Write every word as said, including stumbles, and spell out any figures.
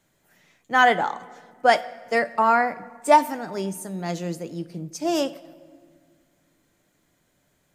Not at all. But there are definitely some measures that you can take